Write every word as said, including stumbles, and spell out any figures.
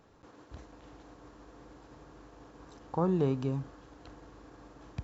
коллеге